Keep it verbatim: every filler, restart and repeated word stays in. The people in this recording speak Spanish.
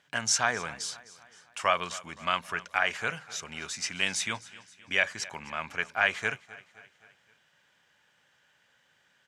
and Silence. Travels with Manfred Eicher, Sonidos y Silencio, Viajes con Manfred Eicher.